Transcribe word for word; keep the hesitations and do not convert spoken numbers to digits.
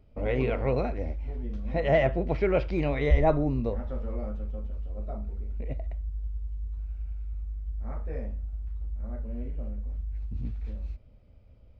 No me digas, Roda. El pulpo se lo esquino, era bundo. Chocholata un poquito. Ate. Ahora con el